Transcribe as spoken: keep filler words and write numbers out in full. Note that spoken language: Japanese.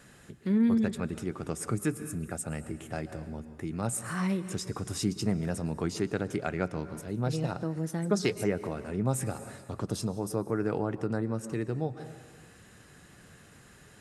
う僕たちもん。できることを少しずつ積み重ねていきたいと思っています。はい。そして今年いちねん皆さんもご一緒いただきありがとうございまあしりがた。とうござい少します。早くはなりますが、まあ、今年の放送はこれで終わりとなりますけれども、